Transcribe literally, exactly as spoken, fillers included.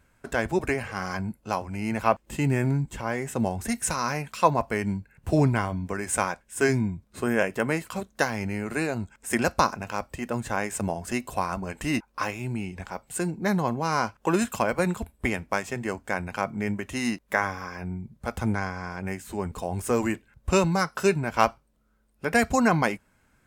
ใจผู้บริหารเหล่านี้นะครับที่เน้นใช้สมองซีกซ้ายเข้ามาเป็นผู้นำบริษัทซึ่งส่วนใหญ่จะไม่เข้าใจในเรื่องศิลปะนะครับที่ต้องใช้สมองซีกขวาเหมือนที่ไอมีนะครับซึ่งแน่นอนว่ากลยุทธ์ของ Apple ก็เปลี่ยนไปเช่นเดียวกันนะครับเน้นไปที่การพัฒนาในส่วนของเซอร์วิสเพิ่มมากขึ้นนะครับและได้ผู้นำใหม่